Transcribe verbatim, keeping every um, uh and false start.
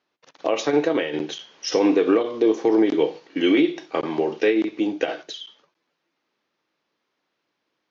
Els tancaments són de bloc de formigó lluït amb morter i pintats.